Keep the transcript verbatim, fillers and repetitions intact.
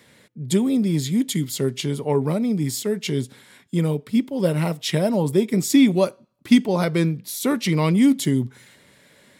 doing these YouTube searches or running these searches, you know, people that have channels, they can see what people have been searching on YouTube.